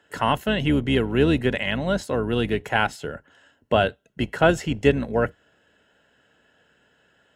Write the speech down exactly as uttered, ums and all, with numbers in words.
confident he would be a really good analyst or a really good caster. But because he didn't work